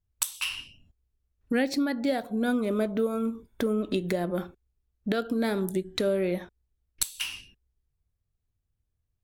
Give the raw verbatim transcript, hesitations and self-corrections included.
Rec madyak nonge madwong tung I Gaba, dog nam Victoria.